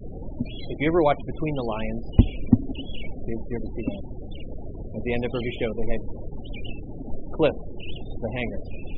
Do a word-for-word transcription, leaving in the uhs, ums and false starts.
If you ever watch Between the Lions, did you ever see that? At the end of every show, they had Cliff, the hanger.